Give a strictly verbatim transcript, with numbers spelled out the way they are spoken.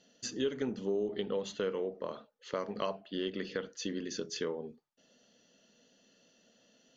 irgendwo in Osteuropa, fernab jeglicher Zivilisation.